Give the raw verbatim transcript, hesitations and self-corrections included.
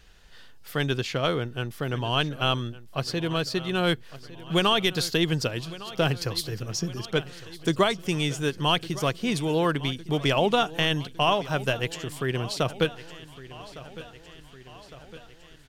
friend of the show and, and friend of mine, um, I said to him, I said, you know, when I get to Stephen's age, don't tell Stephen I said this, but the great thing is that my kids like his will already be will be older and I'll have that extra freedom and stuff. But